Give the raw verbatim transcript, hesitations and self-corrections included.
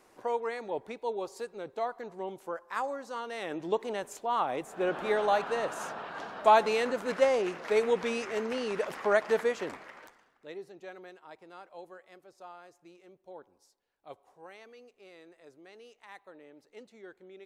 program where people will sit in a darkened room for hours on end looking at slides that appear like this. By the end of the day, they will be in need of corrective vision. Ladies and gentlemen, I cannot overemphasize the importance of cramming in as many acronyms into your communication